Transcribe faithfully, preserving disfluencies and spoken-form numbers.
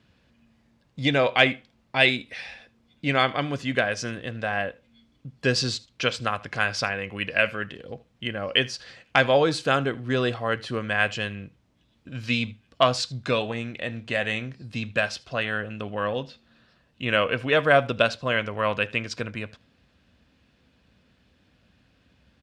you know, I, I, you know, I'm, I'm with you guys in, in that this is just not the kind of signing we'd ever do. You know, it's, I've always found it really hard to imagine the us going and getting the best player in the world. You know, if we ever have the best player in the world, I think it's going to be a